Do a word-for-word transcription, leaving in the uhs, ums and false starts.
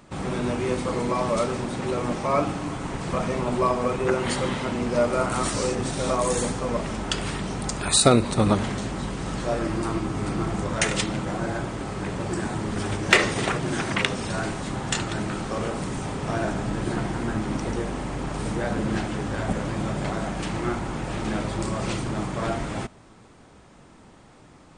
النبي صلى الله عليه وسلم قال رحم الله رجلا سمحا إذا باع وإذا اشترى وإذا اقتضى. أحسنت. تفضل. قال الإمام البخاري رحمه الله تعالى حدثنا أبو بن حدثنا أبو غسان محمد بن طارق قال حدثنا محمد بن كثير وجابر بن عبد الله رضي الله تعالى عنهما أن رسول الله صلى الله عليه وسلم قال